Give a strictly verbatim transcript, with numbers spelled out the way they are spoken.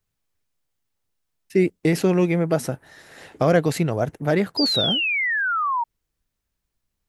Sí, eso es lo que me pasa. Ahora cocino var- varias cosas.